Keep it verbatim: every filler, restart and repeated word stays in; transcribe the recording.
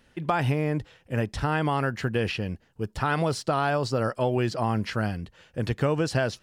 by hand in a time-honored tradition with timeless styles that are always on trend. And Tecovas has